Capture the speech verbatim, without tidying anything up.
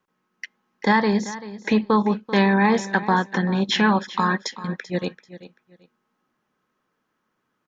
That is, people who theorize about the nature of art and beauty.